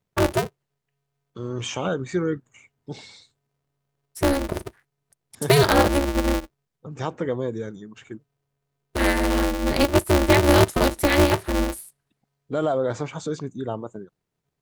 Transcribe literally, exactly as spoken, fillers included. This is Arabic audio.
مش عارف بيصيروا يكبر. فين الأراضي؟ انت حاطه جماد يعني ايه المشكله؟ ايه بس بتعمل اطفال قلت يعني افهم بس. لا لا بس مش حاسه اسم تقيل عامه يعني.